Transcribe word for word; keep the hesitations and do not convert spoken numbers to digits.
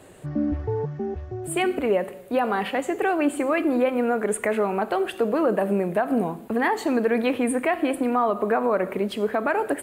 Всем привет! Я Маша Осетрова, и сегодня я немного расскажу вам о том, что было давным-давно. В нашем и других языках есть немало поговорок и речевых оборотов,